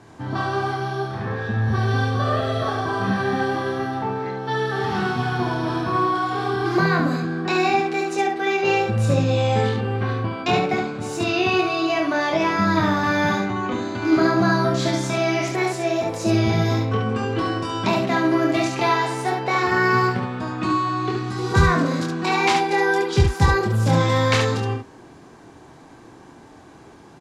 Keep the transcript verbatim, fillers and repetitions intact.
Мама, это теплый ветер, это синие моря. Мама лучше всех на свете, это мудрость, красота. Мама, это лучик солнца.